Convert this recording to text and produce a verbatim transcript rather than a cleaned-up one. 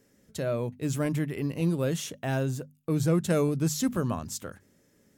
is rendered in English as Ozoto the Super Monster.